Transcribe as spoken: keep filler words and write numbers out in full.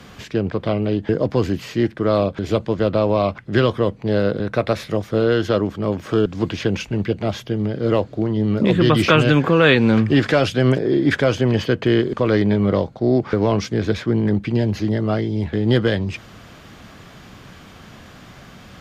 środowiskiem totalnej opozycji, która zapowiadała wielokrotnie katastrofę, zarówno w dwa tysiące piętnastym roku, nim I objęliśmy, chyba w każdym kolejnym. I w każdym, i w każdym niestety kolejnym roku, łącznie ze słynnym pieniędzy nie ma i nie będzie.